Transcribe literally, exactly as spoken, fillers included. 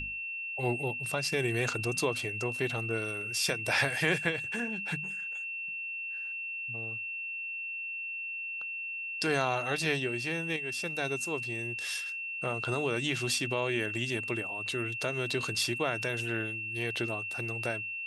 我我我发现里面很多作品都非常的现代。嗯，对啊，而且有一些那个现代的作品，呃，可能我的艺术细胞也理解不了，就是他们就很奇怪，但是你也知道，它能在